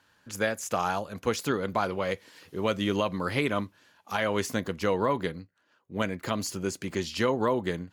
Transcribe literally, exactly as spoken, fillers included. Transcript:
that style and push through. And by the way, whether you love him or hate him, I always think of Joe Rogan when it comes to this, because Joe Rogan